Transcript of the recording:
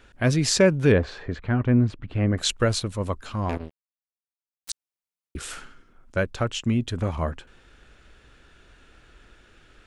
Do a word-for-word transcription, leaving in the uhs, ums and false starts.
As he said this, his countenance became expressive of a calm that touched me to the heart.